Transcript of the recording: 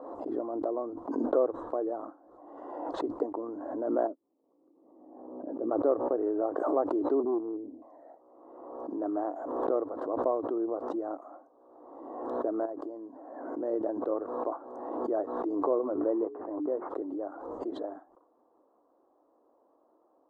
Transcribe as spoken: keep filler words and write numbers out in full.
isomman talon torppa ja sitten kun nämä, tämä torpparilaki tuli, niin nämä torpat vapautuivat ja tämäkin meidän torppa jaettiin kolmen veljeksen kesken ja isä